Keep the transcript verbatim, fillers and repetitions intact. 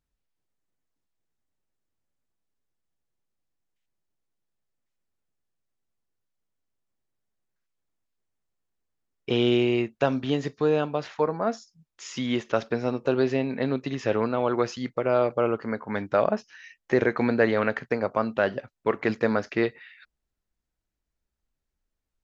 Eh, también se puede de ambas formas. Si estás pensando tal vez en, en utilizar una o algo así para, para lo que me comentabas, te recomendaría una que tenga pantalla, porque el tema es que